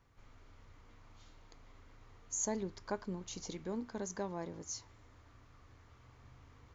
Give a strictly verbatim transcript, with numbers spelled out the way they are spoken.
салют как научить ребенка разговаривать